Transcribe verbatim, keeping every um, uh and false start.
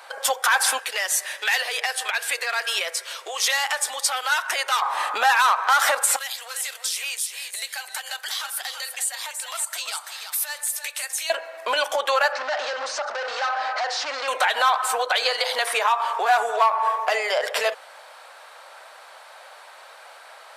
توقعت في مكناس مع الهيئات ومع الفيدراليات، وجاءت متناقضه مع اخر تصريح الوزير التجهيز اللي كان قالنا بالحرف ان المساحات المسقيه فاتت بكثير من القدرات المائيه المستقبليه. هذا الشيء اللي وضعنا في الوضعيه اللي احنا فيها، وها هو الكلام.